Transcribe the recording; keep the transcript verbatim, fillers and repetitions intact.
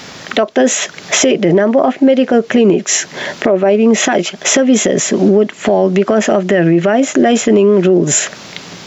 Doctors said the number of medical clinics providing such services would fall because of the revised licensing rules.